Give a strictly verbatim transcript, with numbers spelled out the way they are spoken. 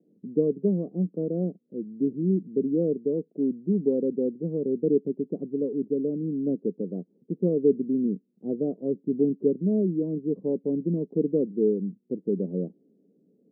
دادگاه انقره دهی بریار دا که دو باره دادگاه ریبر پکک عبدالله اوجلانی نکتوه تشاوه دبینی اوه آشتیبون کرنه یانجی خواپاندن و کرداد به پرسیده هیا